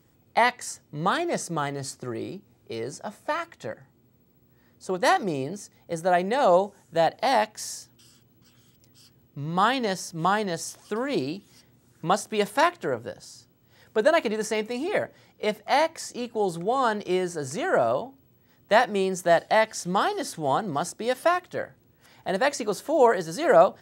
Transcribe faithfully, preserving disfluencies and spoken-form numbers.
x minus minus three is a factor. So what that means is that I know that x minus minus three must be a factor of this. But then I can do the same thing here. If x equals one is a zero, that means that x minus one must be a factor. And if x equals four is a zero,